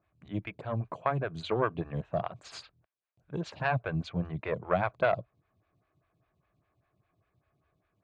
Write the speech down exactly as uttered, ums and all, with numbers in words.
You become quite absorbed in your thoughts. This happens when you get wrapped up